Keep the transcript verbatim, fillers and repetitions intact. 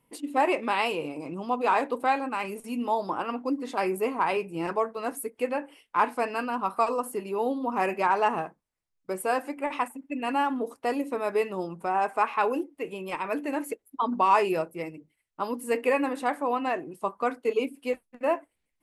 مش فارق معايا يعني، هما بيعيطوا فعلا عايزين ماما، انا ما كنتش عايزاها عادي يعني، برضو نفسك كده، عارفة ان انا هخلص اليوم وهرجع لها. بس انا فكرة حسيت ان انا مختلفة ما بينهم، ف... فحاولت يعني، عملت نفسي اصلا بعيط يعني. انا متذكرة، انا مش عارفة وانا فكرت ليه في كده،